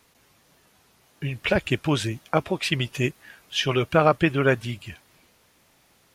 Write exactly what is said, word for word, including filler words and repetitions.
Une plaque est posée, à proximité, sur le parapet de la digue.